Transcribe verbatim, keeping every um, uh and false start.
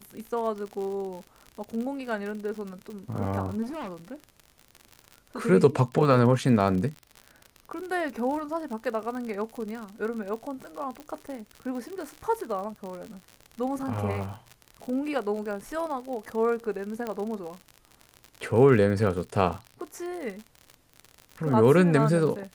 있어가지고 막 공공기관 이런 데서는 좀 그렇게 아. 안 심하던데? 그래도 되게... 밖보다는 훨씬 나은데? 그런데 겨울은 사실 밖에 나가는 게 에어컨이야. 여름에 에어컨 뜬 거랑 똑같아. 그리고 심지어 습하지도 않아 겨울에는. 너무 상쾌해. 아. 공기가 너무 그냥 시원하고 겨울 그 냄새가 너무 좋아. 겨울 냄새가 좋다. 그치. 그럼 여름 냄새도 냄새.